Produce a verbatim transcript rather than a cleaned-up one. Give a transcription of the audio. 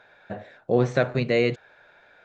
Ou você tá com ideia